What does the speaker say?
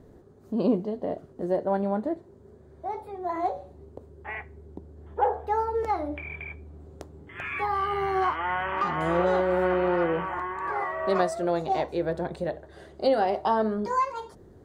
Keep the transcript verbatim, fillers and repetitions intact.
You did it. Is that the one you wanted? That's the one. Don't move. Oh. They're most annoying app ever. Don't get it. Anyway, um...